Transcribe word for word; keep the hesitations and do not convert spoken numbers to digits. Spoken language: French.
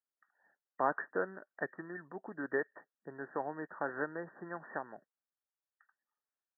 Braxton accumule beaucoup de dettes et ne s'en remettra jamais financièrement.